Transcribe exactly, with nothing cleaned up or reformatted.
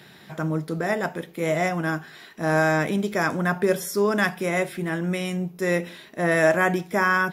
molto bella perché è una, eh, indica una persona che è finalmente eh, radicata